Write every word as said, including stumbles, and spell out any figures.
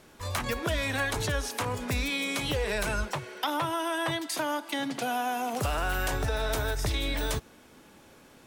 You made her just for me, yeah. I'm talking about Valentina.